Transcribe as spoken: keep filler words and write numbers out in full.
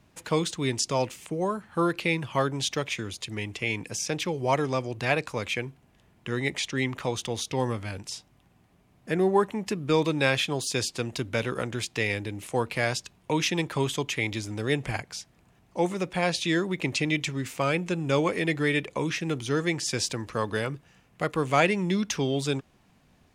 Coast, we installed four hurricane-hardened structures to maintain essential water level data collection during extreme coastal storm events. And we're working to build a national system to better understand and forecast ocean and coastal changes and their impacts. Over the past year, we continued to refine the NOAA Integrated Ocean Observing System program by providing new tools and